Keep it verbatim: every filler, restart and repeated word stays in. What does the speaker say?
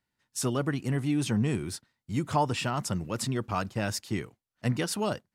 Celebrity interviews or news, you call the shots on what's in your podcast queue. And guess what?